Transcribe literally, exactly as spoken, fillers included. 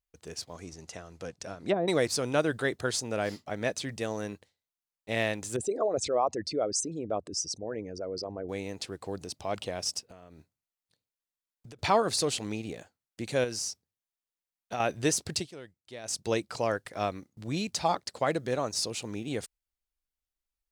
with this while he's in town. But um, yeah, anyway, so another great person that I I met through Dylan. And the thing I want to throw out there too, I was thinking about this this morning as I was on my way in to record this podcast, um, the power of social media, because uh, this particular guest, Blake Clark, um, we talked quite a bit on social media